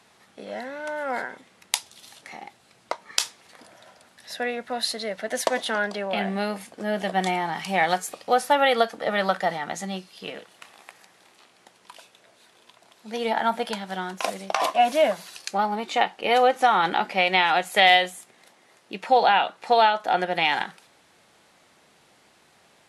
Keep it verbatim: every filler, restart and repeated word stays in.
Yeah. Okay. So what are you supposed to do? Put the switch on, do what? And move move the banana. Here, let's let's everybody look everybody look at him. Isn't he cute? I don't think you have it on, sweetie. Yeah, I do. Well, let me check. Oh, it's on. Okay, now it says you pull out. Pull out on the banana.